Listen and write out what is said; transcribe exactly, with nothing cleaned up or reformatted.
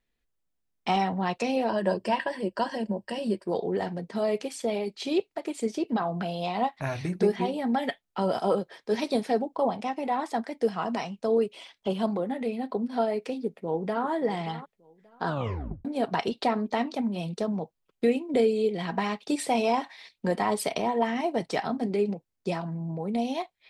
À, ngoài cái, ơ, đồi cát đó thì có thêm một cái dịch vụ là mình thuê cái xe Jeep, mấy cái xe Jeep màu mè đó. À, biết, biết, Tui biết. thấy, a, mới đ ừ, ừ, tui thấy trên Facebook có quảng cáo cái đó, xong cái tui hỏi bạn tui, thì hôm bữa nó đi nó cũng thuê cái dịch vụ đó là, ờ, giống như bảy trăm tám trăm ngàn cho một chuyến đi là ba chiếc xe á, người ta sẽ lái và chở mình đi một vòng Mũi Né.